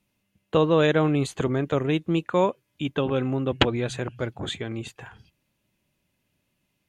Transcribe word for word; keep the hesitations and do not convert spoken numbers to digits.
Todo era un instrumento rítmico y todo el mundo podía ser percusionista.